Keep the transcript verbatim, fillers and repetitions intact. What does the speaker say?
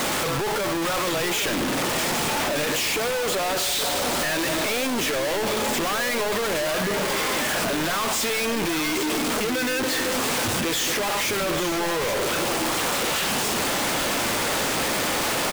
the book of Revelation. And it shows us an angel flying overhead announcing the imminent destruction of the world.